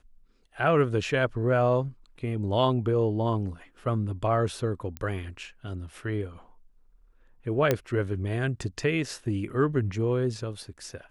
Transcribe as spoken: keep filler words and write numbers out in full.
Out of the chaparral came Long Bill Longley from the Bar Circle branch on the Frio, a wife-driven man to taste the urban joys of success.